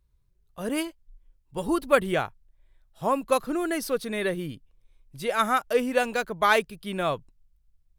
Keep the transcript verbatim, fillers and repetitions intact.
अरे, बहुत बढ़िया! हम कखनो नहि सोचने रही जे अहाँ एहि रङ्गक बाइक कीनब।